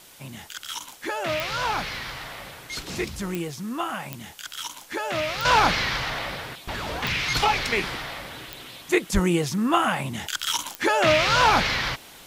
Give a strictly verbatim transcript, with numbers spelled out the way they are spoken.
Victory is mine! Fight me! Victory is mine!